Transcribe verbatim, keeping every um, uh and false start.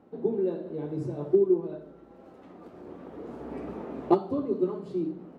جملة يعني سأقولها. أنطونيو جرامشي